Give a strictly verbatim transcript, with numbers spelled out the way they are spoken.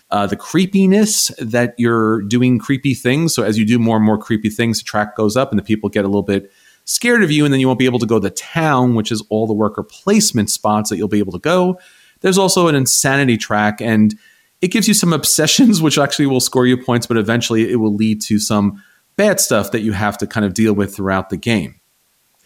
uh, the creepiness that you're doing creepy things. So as you do more and more creepy things, the track goes up and the people get a little bit scared of you, and then you won't be able to go to the town, which is all the worker placement spots that you'll be able to go. There's also an insanity track, and it gives you some obsessions, which actually will score you points, but eventually it will lead to some bad stuff that you have to kind of deal with throughout the game.